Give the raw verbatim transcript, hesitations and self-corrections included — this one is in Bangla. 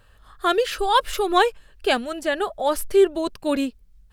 আমি সবসময় কেমন যেন অস্থির বোধ করি।